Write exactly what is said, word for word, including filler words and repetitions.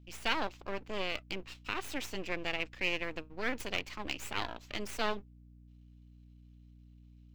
myself or the imposter syndrome that I've created or the words that I tell myself. And so